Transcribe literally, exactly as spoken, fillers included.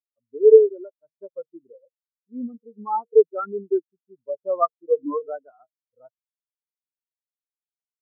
ಬೇರೆಯವರೆಲ್ಲ ಕಷ್ಟಪಟ್ಟಿದ್ರೆ ಶ್ರೀಮಂತರಿಗೆ ಮಾತ್ರ ಜಾಮೀನುಗಳು ಸಿಕ್ಕಿ ಬಚಾವಾಗ್ತಿರೋದು ನೋಡಿದಾಗ